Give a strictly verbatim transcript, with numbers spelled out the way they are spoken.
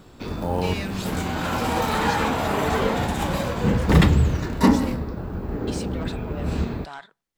Oh. Y siempre vas a poder montar